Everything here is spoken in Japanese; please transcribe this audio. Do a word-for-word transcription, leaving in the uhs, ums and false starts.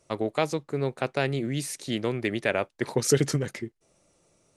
あご家族の方にウイスキー飲んでみたらってこうそれとなく